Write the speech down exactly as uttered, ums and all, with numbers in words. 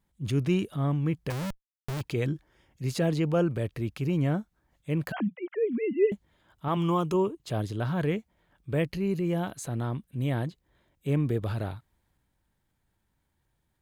ᱡᱩᱫᱤ ᱟᱢ ᱢᱤᱫᱴᱟᱝ ᱱᱤᱠᱮᱞ ᱨᱤᱪᱟᱨᱡᱮᱵᱚᱞ ᱵᱮᱴᱟᱨᱤ ᱠᱤᱨᱤᱧᱟ, ᱮᱱᱠᱷᱟᱱ ᱴᱷᱤᱠᱟᱹᱭ ᱢᱮ ᱡᱮ ᱟᱢ ᱱᱚᱣᱟ ᱫᱚ ᱪᱟᱨᱡ ᱞᱟᱦᱟᱨᱮ ᱵᱮᱴᱟᱨᱤ ᱨᱮᱭᱟᱜ ᱥᱟᱱᱟᱢ ᱱᱮᱭᱟᱫ ᱮᱢ ᱵᱮᱵᱚᱦᱟᱨᱟ ᱾